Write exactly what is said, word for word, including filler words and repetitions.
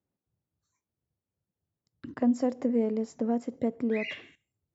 концерт велес двадцать пять лет